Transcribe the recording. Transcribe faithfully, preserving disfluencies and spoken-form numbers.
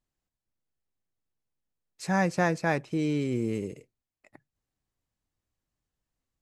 ใช่ใช่ใช่ที่